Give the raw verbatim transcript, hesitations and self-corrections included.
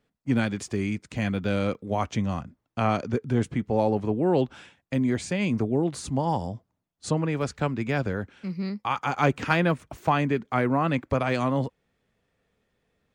United States, Canada, watching on. Uh, th- there's people all over the world, and you're saying the world's small. So many of us come together. Mm-hmm. I, I kind of find it ironic, but I honestly